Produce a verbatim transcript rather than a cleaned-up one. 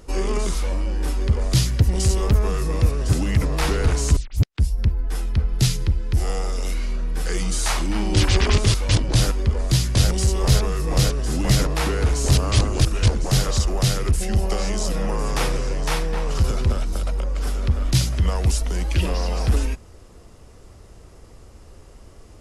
What's up, baby? We the best. Yeah. Ace. What's up, baby? We the best. Huh? So I had a few things in mind. And I was thinking, uh,